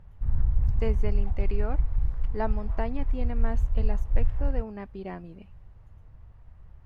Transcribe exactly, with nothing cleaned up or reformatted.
Desde el interior, la montaña tiene más el aspecto de una pirámide.